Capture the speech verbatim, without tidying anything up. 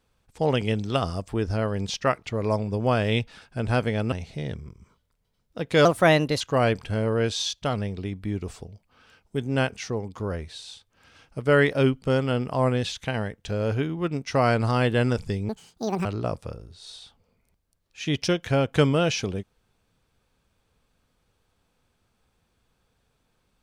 falling in love with her instructor along the way and having a him. A girlfriend described her as stunningly beautiful, with natural grace, a very open and honest character who wouldn't try and hide anything even her lovers. She took her commercially